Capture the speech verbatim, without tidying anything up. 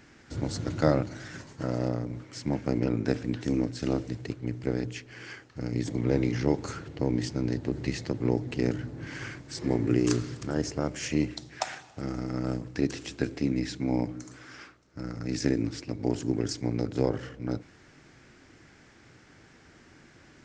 Smo skakali, smo pa imeli definitivno v celotni tekmi preveč izgubljenih žog. To mislim, da je tudi tisto bilo, kjer smo bili najslabši. V tretji četrtini smo izredno slabo, izgubili smo nadzor nad